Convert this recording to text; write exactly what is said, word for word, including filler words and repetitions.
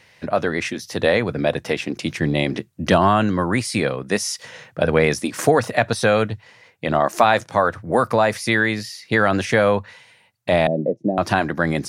and other issues today with a meditation teacher named Dawn Mauricio. This, by the way, is the fourth episode in our five-part work-life series here on the show. And it's now time to bring in